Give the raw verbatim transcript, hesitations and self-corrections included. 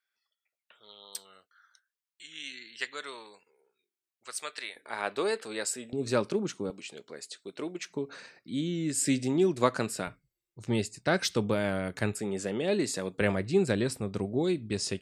И я говорю, вот смотри. А до этого я соединил, взял трубочку, обычную пластиковую трубочку, и соединил два конца вместе так, чтобы концы не замялись, а вот прям один залез на другой без всяких